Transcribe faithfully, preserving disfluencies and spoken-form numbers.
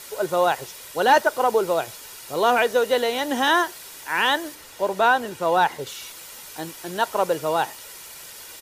الفواحش ولا تقربوا الفواحش. فالله عز وجل ينهى عن قربان الفواحش، أن نقرب الفواحش.